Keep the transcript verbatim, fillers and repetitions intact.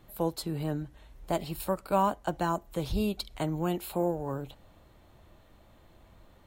full to him that he forgot about the heat and went forward.